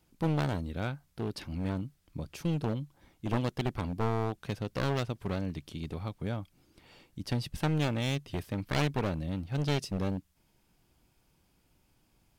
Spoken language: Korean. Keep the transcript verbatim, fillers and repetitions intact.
뿐만 아니라 또 장면, 뭐 충동 이런 것들이 반복해서 떠올라서 불안을 느끼기도 하고요. 이천십삼 년에 디에스엠 파이브라는 현재 진단